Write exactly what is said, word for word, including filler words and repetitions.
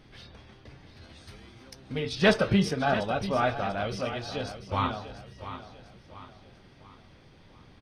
I mean, it's just a piece of metal. That's what I thought. I was like, it's just, wow.